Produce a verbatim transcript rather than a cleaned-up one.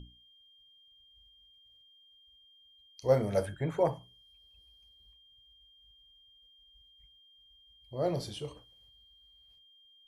Ouais, mais on l'a vu qu'une fois. Ouais, non, c'est sûr.